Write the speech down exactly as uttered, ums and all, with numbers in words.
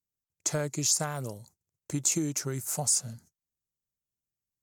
Turkish saddle, pituitary fossa.